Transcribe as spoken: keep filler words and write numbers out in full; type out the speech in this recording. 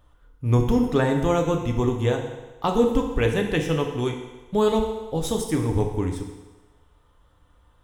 নতুন ক্লায়েণ্টৰ আগত দিবলগীয়া আগন্তুক প্ৰেজেণ্টেশ্যনক লৈ মই অলপ অস্বস্তি অনুভৱ কৰিছোঁ।